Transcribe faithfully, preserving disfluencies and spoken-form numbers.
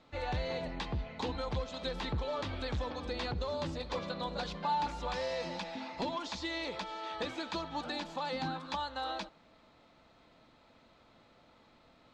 Como eu gosto desse corpo, tem fogo, tem a dor, se encosta não dá espaço, aê. Oxi, esse corpo tem faia, mana.